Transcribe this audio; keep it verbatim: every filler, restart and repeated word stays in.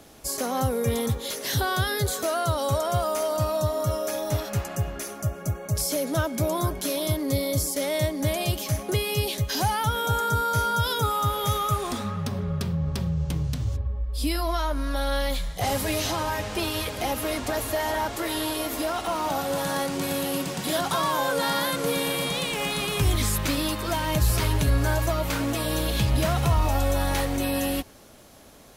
Are in control. Take my brokenness and make me whole. You are my every heartbeat, every breath that I breathe. You're all I need. You're all I need. You speak life, singing love over me. You're all I need.